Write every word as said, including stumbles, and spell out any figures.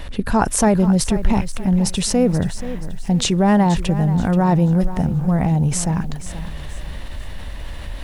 She caught sight of Mister Peck and Mister Saver, and she ran after them, arriving with them where Annie sat.